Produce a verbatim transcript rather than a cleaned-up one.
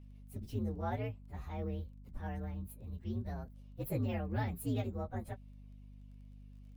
So between the water, the highway, the power lines, and the green belt, it's a narrow run, so you got to go up on top.